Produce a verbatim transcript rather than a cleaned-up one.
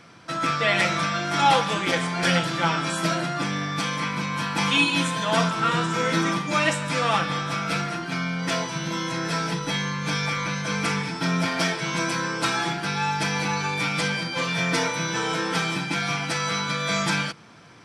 Then how will you explain Johnson? He is not answering the question.